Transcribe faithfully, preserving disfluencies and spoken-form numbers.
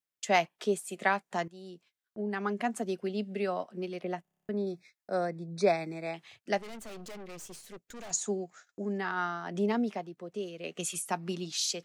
cioè che si tratta di una mancanza di equilibrio nelle relazioni uh, di genere. La violenza di genere si struttura su una dinamica di potere che si stabilisce